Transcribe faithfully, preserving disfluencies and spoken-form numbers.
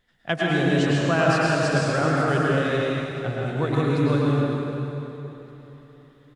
After the initial class, kind of stuck around for a day. Uh, he was looking